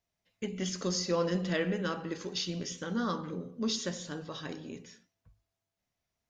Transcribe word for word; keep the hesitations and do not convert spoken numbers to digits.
Id-diskussjoni interminabbli fuq x'jmissna nagħmlu mhux se ssalva ħajjiet.